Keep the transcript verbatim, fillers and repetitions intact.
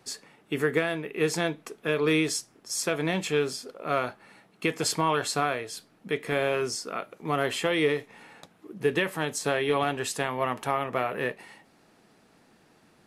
If your gun isn't at least seven inches, uh, get the smaller size, because uh, when I show you the difference, uh, you'll understand what I'm talking about. It,